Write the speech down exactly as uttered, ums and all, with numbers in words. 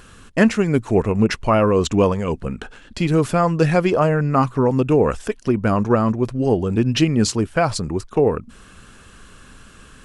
Entering the court on which Pierrot's dwelling opened, Tito found the heavy iron knocker on the door thickly bound round with wool and ingeniously fastened with cord.